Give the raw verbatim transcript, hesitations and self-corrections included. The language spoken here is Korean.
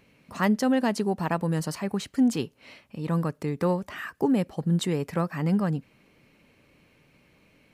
관점을 가지고 바라보면서 살고 싶은지 이런 것들도 다 꿈의 범주에 들어가는 거니까.